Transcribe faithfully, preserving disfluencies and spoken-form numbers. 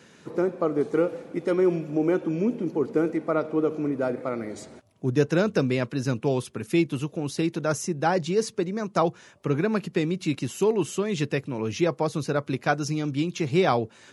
Importante para o Detran e também um momento muito importante para toda a comunidade paranaense. O Detran também apresentou aos prefeitos o conceito da cidade experimental, programa que permite que soluções de tecnologia possam ser aplicadas em ambiente real.